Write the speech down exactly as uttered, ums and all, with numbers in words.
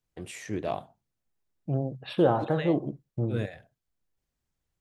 去的，嗯，是啊，但是因为我嗯。对。